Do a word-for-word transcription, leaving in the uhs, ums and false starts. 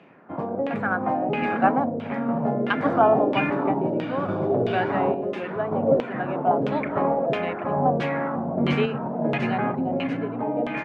Sangat bahagia karena aku selalu memposisikan diriku sebagai dua-duanya gitu, sebagai pelaku dan sebagai penikmat. Jadi dengan dengan itu jadi mungkin